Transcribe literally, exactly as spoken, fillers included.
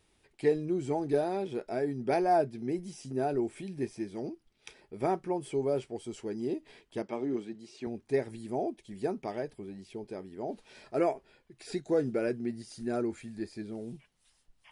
qu'elle nous engage à une balade médicinale au fil des saisons. vingt plantes sauvages pour se soigner, qui est apparu aux éditions Terre Vivante, qui vient de paraître aux éditions Terre Vivante. Alors, c'est quoi une balade médicinale au fil des saisons ?